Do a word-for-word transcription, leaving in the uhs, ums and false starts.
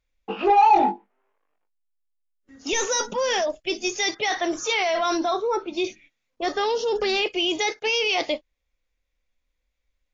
Ну! Я забыл! В пятьдесят пятом серии вам должно пятьдесят... Я должен ей передать приветы.